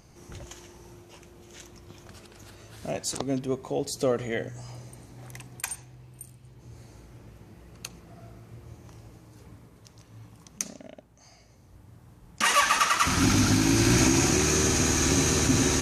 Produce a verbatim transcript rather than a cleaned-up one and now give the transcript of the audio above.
Alright, so we're going to do a cold start here.